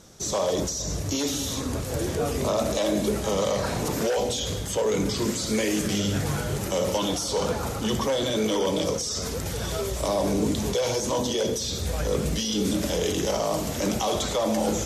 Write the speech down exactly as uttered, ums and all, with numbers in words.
Sides, if uh, and uh, what foreign troops may be uh, on its soil, Ukraine and no one else. Um, there has not yet uh, been a uh, an outcome of